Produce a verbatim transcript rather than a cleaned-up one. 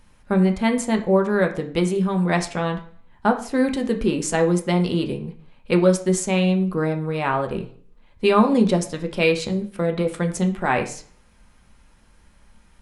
From the ten-cent order of the busy home restaurant up through to the piece I was then eating, it was the same grim reality, the only justification for a difference in price.